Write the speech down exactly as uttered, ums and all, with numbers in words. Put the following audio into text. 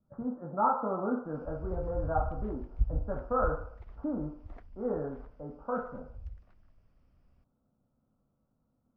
Peace is not so elusive as we have made it out to be. Instead, first, peace is a person.